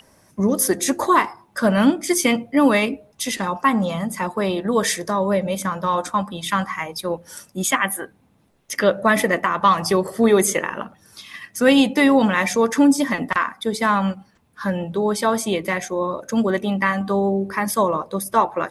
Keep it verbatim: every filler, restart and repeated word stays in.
如此之快，可能之前认为至少要半年才会落实到位，没想到川普一上台就一下子这个关税的大棒就忽悠起来了。所以对于我们来说冲击很大，就像很多消息也在说中国的订单都 cancel 了，都 stop 了，